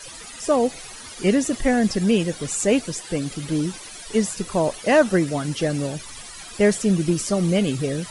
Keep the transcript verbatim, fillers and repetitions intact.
So, it is apparent to me that the safest thing to do is to call everyone General. There seem to be so many here,